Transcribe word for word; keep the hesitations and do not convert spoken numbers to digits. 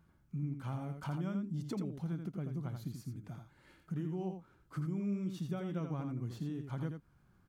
음, 가, 가면 이 점 오 퍼센트까지도 갈 수 있습니다. 그리고 금융시장이라고 하는 것이 가격